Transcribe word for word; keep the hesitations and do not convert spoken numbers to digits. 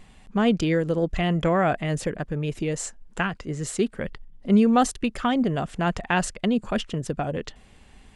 "My dear little Pandora," answered Epimetheus, "that is a secret, and you must be kind enough not to ask any questions about it."